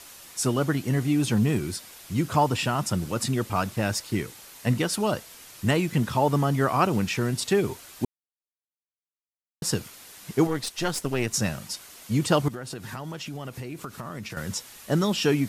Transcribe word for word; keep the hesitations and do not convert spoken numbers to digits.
Celebrity interviews or news, you call the shots on what's in your podcast queue. And guess what? Now you can call them on your auto insurance too. It works just the way it sounds. You tell Progressive how much you want to pay for car insurance, and they'll show you